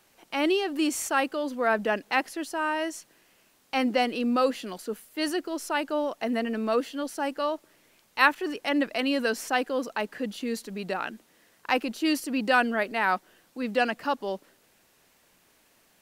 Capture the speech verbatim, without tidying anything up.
any of these cycles where I've done exercise and then emotional, so physical cycle and then an emotional cycle, after the end of any of those cycles, I could choose to be done. I could choose to be done right now. We've done a couple.